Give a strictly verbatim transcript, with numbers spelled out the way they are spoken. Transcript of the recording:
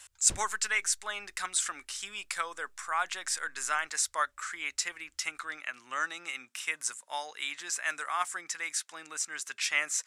Support for Today Explained comes from KiwiCo. Their projects are designed to spark creativity, tinkering, and learning in kids of all ages, and they're offering Today Explained listeners the chance